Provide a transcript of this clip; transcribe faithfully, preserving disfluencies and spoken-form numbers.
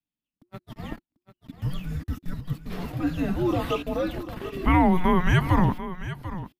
Bro, no me, bro, no me, bro.